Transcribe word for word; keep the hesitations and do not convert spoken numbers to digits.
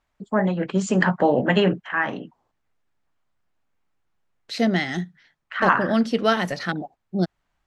ทุกคนเนี่ยอยู่ที่สิงคโปร์ไม่ได้อยู่ไทยใช่ไหมแต่ค่ะคุณอ้นคิดว่าอาจจะทำเหมือน